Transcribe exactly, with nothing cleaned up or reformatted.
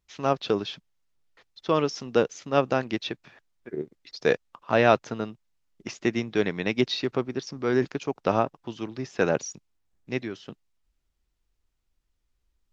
sınav çalışıp sonrasında sınavdan geçip e, işte hayatının istediğin dönemine geçiş yapabilirsin. Böylelikle çok daha huzurlu hissedersin. Ne diyorsun?